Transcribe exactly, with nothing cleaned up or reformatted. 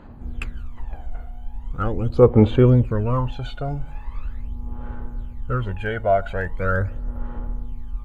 Outlets up in ceiling for alarm system. There's a J box right there.